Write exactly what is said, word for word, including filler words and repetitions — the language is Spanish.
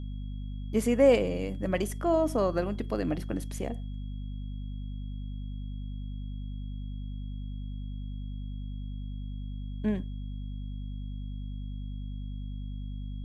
¿Y así de, de mariscos o de algún tipo de marisco en especial? Mm.